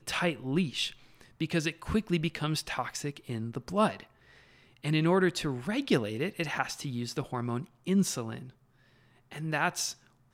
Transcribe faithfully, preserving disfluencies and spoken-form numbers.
tight leash because it quickly becomes toxic in the blood. And in order to regulate it, it has to use the hormone insulin. And that's